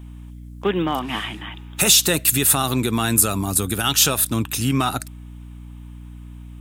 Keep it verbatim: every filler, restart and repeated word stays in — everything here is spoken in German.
Guten Morgen, Herr Heinlein. Hashtag Wir fahren gemeinsam, also Gewerkschaften und Klimaakt.